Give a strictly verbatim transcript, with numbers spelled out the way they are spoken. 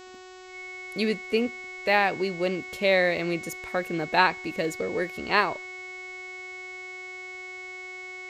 You would think that we wouldn't care and we'd just park in the back because we're working out.